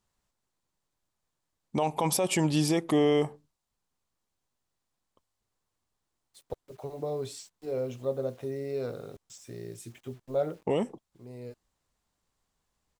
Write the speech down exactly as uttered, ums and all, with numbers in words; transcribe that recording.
Donc comme ça, tu me disais que... Sport de combat aussi, euh, je regarde à la télé, euh, c'est, c'est plutôt pas mal. Ouais. Mais